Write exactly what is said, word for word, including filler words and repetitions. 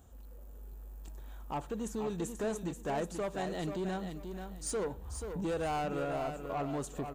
After this we will discuss the types of an antenna. So there are uh, almost fifty